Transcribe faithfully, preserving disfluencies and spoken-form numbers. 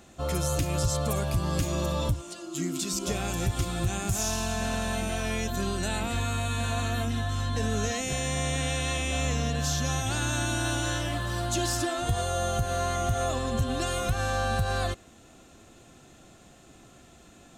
Cause there's a spark in you, you've just gotta ignite the light and let it shine. Just